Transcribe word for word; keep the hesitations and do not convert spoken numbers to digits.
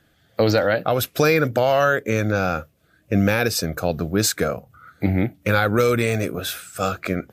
Oh, was that right? I was playing a bar in uh, in Madison called the Wisco. Mm-hmm. And I rode in. It was fucking